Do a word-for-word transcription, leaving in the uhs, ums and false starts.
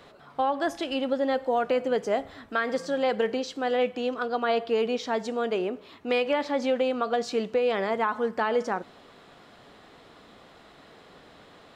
August ഇരുപതിന് കോട്ടയത്ത് വെച്ച് മാഞ്ചസ്റ്ററിലെ ബ്രിട്ടീഷ് മലയാളി ടീം അംഗമായ കെ ഡി ഷാജിമോന്റെയും മേഘല ഷാജിയുടെയും മകൾ ശില്പയെയാണ് രാഹുൽ താലി ചാർത്തത്.